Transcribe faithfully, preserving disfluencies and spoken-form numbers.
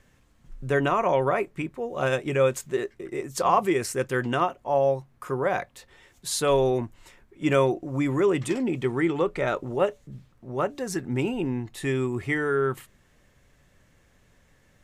they're not all right, people. Uh, you know, it's the, it's obvious that they're not all correct. So, you know, we really do need to relook at what what does it mean to hear